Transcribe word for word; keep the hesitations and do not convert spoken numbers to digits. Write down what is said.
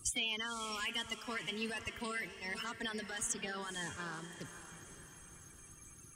saying, oh, I got the court, then you got the court, and they're hopping on the bus to go on a um, the